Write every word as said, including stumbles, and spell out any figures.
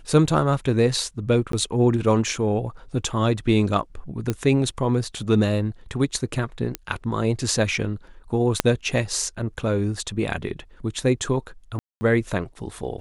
Some time after this, the boat was ordered on shore, the tide being up, with the things promised to the men, to which the captain, at my intercession, caused their chests and clothes to be added, which they took and were very thankful for.